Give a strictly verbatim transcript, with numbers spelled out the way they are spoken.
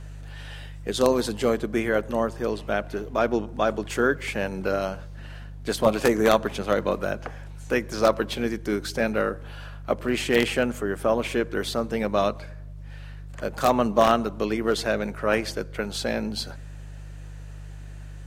It's always a joy to be here at North Hills Baptist Bible Bible Church, and uh, just want to take the opportunity. Sorry about that. Take this opportunity to extend our appreciation for your fellowship. There's something about a common bond that believers have in Christ that transcends